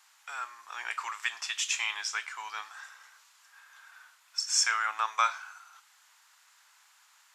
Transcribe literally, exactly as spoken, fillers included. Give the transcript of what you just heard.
Um, I think they're called vintage tuners, they call them. That's the serial number.